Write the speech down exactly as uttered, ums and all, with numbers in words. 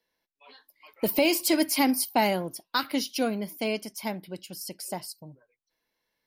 The first two attempts failed; Akers joined the third attempt, which was successful.